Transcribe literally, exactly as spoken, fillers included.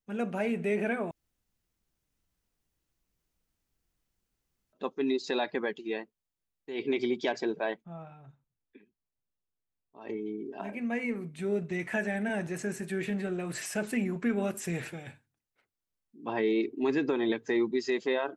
मतलब भाई देख रहे हो। तो फिर न्यूज चला के बैठ गया है देखने के लिए क्या चल रहा है। हाँ। भाई यार। लेकिन भाई जो देखा जाए ना, जैसे सिचुएशन चल रहा है उस हिसाब से यूपी बहुत सेफ है। भाई मुझे तो नहीं लगता यूपी सेफ है यार।